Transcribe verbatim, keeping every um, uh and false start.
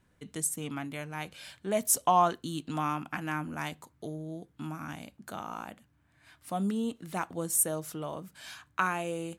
the same, and they're like, let's all eat, Mom. And I'm like, oh my God. For me, that was self-love. I